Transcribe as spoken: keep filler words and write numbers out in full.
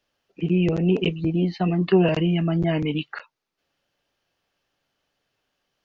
miliyoni ebyiri z'amadolari y'Amanyamerika